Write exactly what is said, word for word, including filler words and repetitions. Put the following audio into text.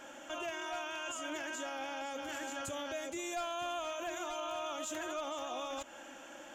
از نجف تا به دیار عاشقان